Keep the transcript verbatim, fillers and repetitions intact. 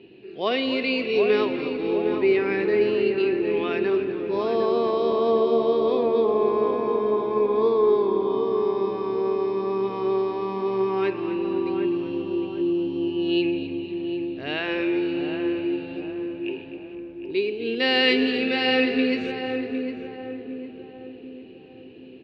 غير المغضوب عليهم ولا الضالين آمين. لله ما في